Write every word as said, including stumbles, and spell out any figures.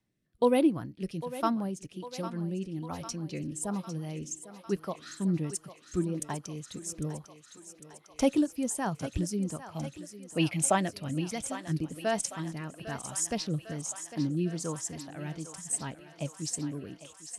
Or anyone looking for fun ways to keep children reading and writing during the summer holidays, we've got hundreds of brilliant ideas to explore. Take a look for yourself at Plazoom dot com, where you can sign up to our newsletter and be the first to find out about our special offers and the new resources that are added to the site every single week.